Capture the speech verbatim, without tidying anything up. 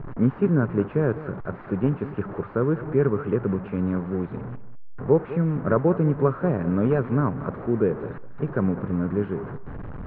не сильно отличаются от студенческих курсовых первых лет обучения в вузе. В общем, работа неплохая, но я знал, откуда это и кому принадлежит.